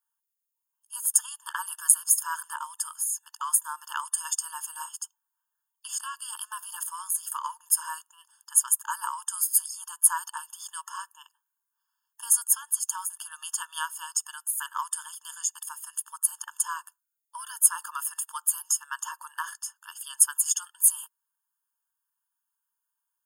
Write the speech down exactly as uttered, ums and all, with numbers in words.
Jetzt reden alle über selbstfahrende Autos, mit Ausnahme der Autohersteller vielleicht. Ich schlage ja immer wieder vor, sich vor Augen zu halten, dass fast alle Autos zu jeder Zeit eigentlich nur parken. Wer so zwanzigtausend Kilometer im Jahr fährt, benutzt sein Auto rechnerisch etwa fünf Prozent am Tag. Oder zwei Komma fünf Prozent, wenn man Tag und Nacht gleich vierundzwanzig Stunden zählt.